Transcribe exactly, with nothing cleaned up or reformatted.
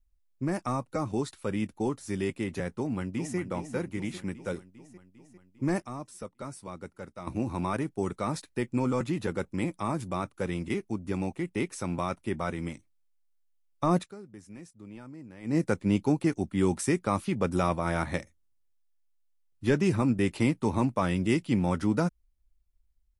मैं आपका होस्ट फरीदकोट जिले के जैतो मंडी से डॉक्टर गिरीश मित्तल। मैं आप सबका स्वागत करता हूं हमारे पॉडकास्ट टेक्नोलॉजी जगत में। आज बात करेंगे उद्यमों के टेक संवाद के बारे में। आजकल बिजनेस दुनिया में नए नए तकनीकों के उपयोग से काफी बदलाव आया है। यदि हम देखें तो हम पाएंगे कि मौजूदा